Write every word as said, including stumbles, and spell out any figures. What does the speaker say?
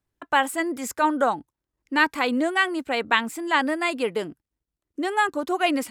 Percent discount दं, नाथाय नों आंनिफ्राय बांसिन लानो नागिरदों। नों आंखौ थगायनो सान्दों।